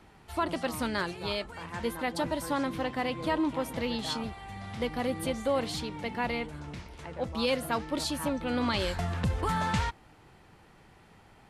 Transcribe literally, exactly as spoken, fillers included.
Foarte personal. E despre acea persoană fără care chiar nu poți trăi și de care ți-e dor și pe care o pierzi sau pur și simplu nu mai e.